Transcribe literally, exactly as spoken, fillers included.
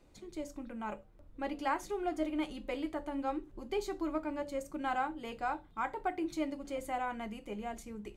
చేసుకుంటున్నారు. మరి class room లో జరిగిన ఈ పెళ్లి తతంగం ఉద్దేశపూర్వకంగా చేసుకున్నారా లేక ఆట పట్టించేందుకు చేశారా అన్నది తెలియాల్సి ఉంది.